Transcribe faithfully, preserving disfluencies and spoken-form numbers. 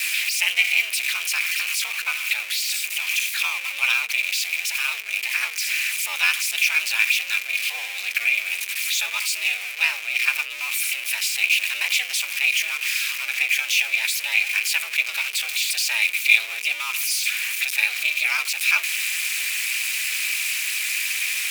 Send it in to contact let's talk about ghosts dot com, and what I'll do, you see, is I'll read out. For that's the transaction that we all agree with. So what's new? Well, we have a moth infestation. I mentioned this on Patreon, on a Patreon show yesterday, and several people got in touch to say, deal with your moths, because they'll eat you out of health.